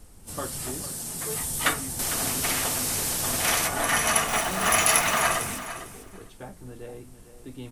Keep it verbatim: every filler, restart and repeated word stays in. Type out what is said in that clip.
Parts, please. Which back in the day, the game